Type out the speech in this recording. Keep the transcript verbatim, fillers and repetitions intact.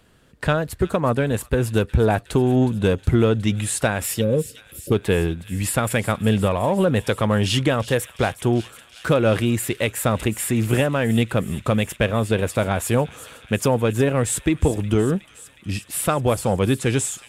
Quand tu peux commander une espèce de plateau de plat dégustation, ça coûte huit cent cinquante mille dollars, là, mais tu as comme un gigantesque plateau coloré, c'est excentrique, c'est vraiment unique comme, comme expérience de restauration. Mais tu sais, on va dire un souper pour deux, sans boisson. On va dire que tu as juste